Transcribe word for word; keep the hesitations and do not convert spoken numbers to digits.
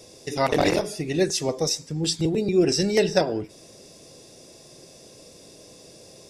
Tayeḍ tegla-d s waṭas n tmussniwin yurzen yal taɣult.